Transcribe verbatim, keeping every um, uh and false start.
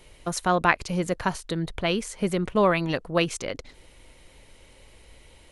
Miles fell back to his accustomed place, his imploring look wasted.